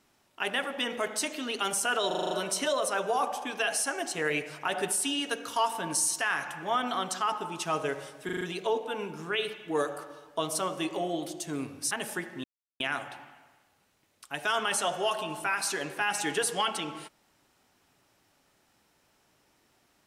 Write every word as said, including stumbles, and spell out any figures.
I'd never been particularly unsettled until, as I walked through that cemetery, I could see the coffins stacked one on top of each other through the open grate work on some of the old tombs. It kind of freaked me out. I found myself walking faster and faster, just wanting